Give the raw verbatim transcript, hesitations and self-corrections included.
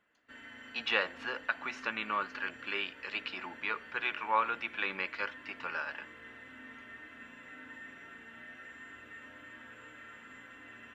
I Jazz acquistano inoltre il play Ricky Rubio per il ruolo di playmaker titolare.